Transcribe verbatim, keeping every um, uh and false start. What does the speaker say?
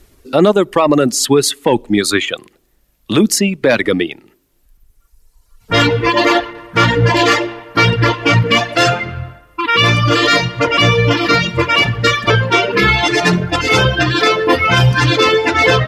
Another prominent Swiss folk musician, Luzi Bergamin.